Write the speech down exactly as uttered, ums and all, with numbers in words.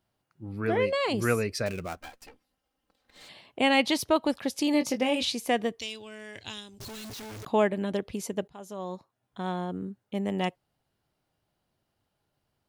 really, nice. really excited about that too. And I just spoke with Christina today. She said that they were um, going to record another piece of the puzzle um, in the next